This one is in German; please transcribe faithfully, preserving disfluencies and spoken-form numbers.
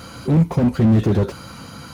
unkomprimierte Datei